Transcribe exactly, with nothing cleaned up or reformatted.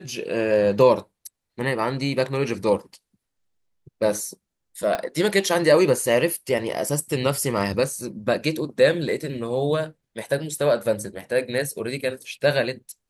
دارت، ان انا يبقى عندي باك نولج في دارت بس. فدي ما كانتش عندي قوي، بس عرفت يعني اسست نفسي معاها. بس بقى جيت قدام لقيت ان هو محتاج مستوى ادفانسد، محتاج ناس اوريدي كانت اشتغلت